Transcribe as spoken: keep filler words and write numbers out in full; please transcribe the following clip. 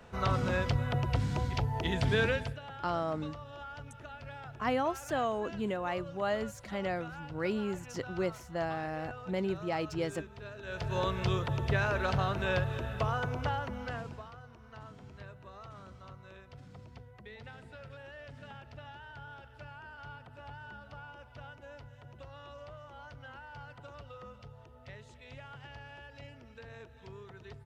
Um, I also, you know, I was kind of raised with the many of the ideas of